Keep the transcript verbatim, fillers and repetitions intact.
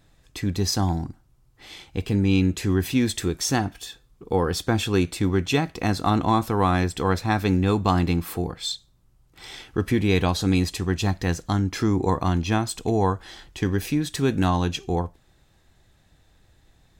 to disown. It can mean to refuse to accept, or especially to reject as unauthorized or as having no binding force. Repudiate also means to reject as untrue or unjust, or to refuse to acknowledge or